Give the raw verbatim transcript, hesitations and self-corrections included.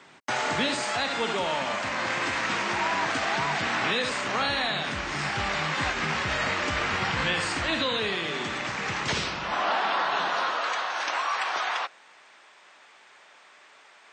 Miss Ecuador, Miss France, Miss Italy.